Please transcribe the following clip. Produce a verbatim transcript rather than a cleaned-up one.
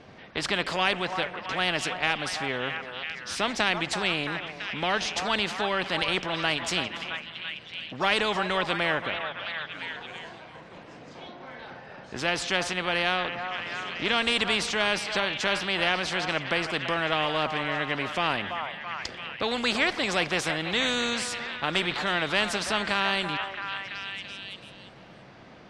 is going to collide with the planet's atmosphere sometime between March twenty-fourth and April nineteenth, right over North America. Does that stress anybody out? You don't need to be stressed. Trust me, the atmosphere is going to basically burn it all up and you're going to be fine. But when we hear things like this in the news, uh, maybe current events of some kind,